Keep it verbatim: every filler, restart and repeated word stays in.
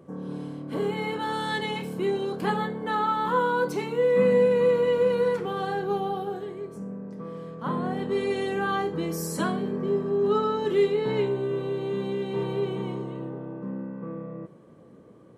Even if you cannot hear my voice, I'll be right beside you, dear.